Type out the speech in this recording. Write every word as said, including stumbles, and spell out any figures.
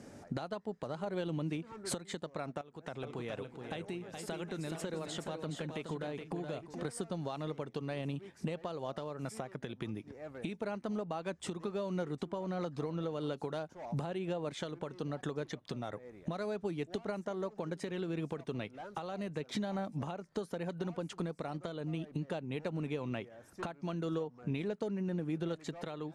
దాదాపు పదహారు వేల మంది సురక్షిత ప్రాంతాలకు తరలిపోయారు. అయితే సగటు నెలసరి వర్షపాతం కంటే కూడా ఎక్కువగా ప్రస్తుతం వానలు పడుతున్నాయని నేపాల్ వాతావరణ శాఖ తెలిపింది. ఈ ప్రాంతంలో బాగా చురుకుగా ఉన్న రుతుపవనాల ద్రోణుల వల్ల కూడా భారీగా వర్షాలు పడుతున్నట్లుగా చెప్తున్నారు. మరోవైపు ఎత్తు ప్రాంతాల్లో కొండ చర్యలు విరిగిపడుతున్నాయి. అలానే దక్షిణాన భారత్తో సరిహద్దును పంచుకునే ప్రాంతాలన్నీ ఇంకా నీట మునిగే ఉన్నాయి. కాఠ్మండూలో నీళ్లతో నిండిన వీధుల చిత్రాలు